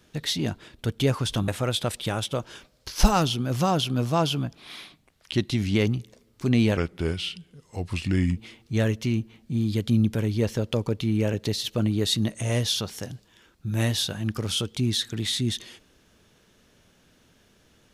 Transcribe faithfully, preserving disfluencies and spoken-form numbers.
Δεξία. Το τι έχω στα μέφαρα, στα αυτιά, στο... βάζουμε, βάζουμε, βάζουμε. Και τι βγαίνει, που είναι οι αρετές, όπως λέει. Η αρετή για την υπεραγία Θεοτόκο, ότι οι αρετές της Παναγίας είναι έσωθεν, μέσα, εν κροσωτής, χρυσής.